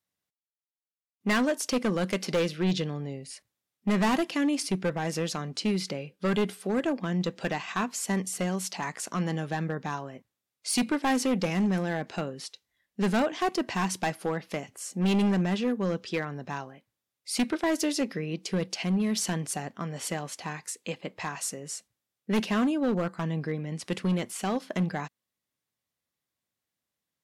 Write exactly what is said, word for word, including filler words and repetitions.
Now let's take a look at today's regional news. Nevada County supervisors on Tuesday voted four to one to put a half-cent sales tax on the November ballot. Supervisor Dan Miller opposed. The vote had to pass by four-fifths, meaning the measure will appear on the ballot. Supervisors agreed to a ten-year sunset on the sales tax if it passes. The county will work on agreements between itself and Grass